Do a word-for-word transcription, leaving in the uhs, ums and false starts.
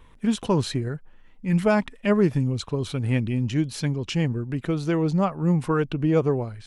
It is close here. In fact, everything was close and handy in Jude's single chamber because there was not room for it to be otherwise.